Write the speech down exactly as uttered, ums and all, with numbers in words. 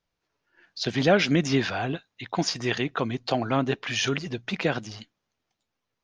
Ce village médiéval est considéré comme étant l'un des plus jolis de Picardie.